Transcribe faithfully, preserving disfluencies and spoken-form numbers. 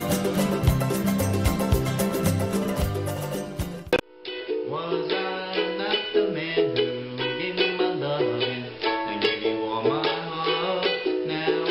Was I not the man who gave you my loving and gave you all my heart? Now